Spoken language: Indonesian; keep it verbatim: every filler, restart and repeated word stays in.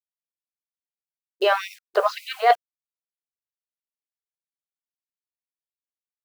Yang termasuknya dia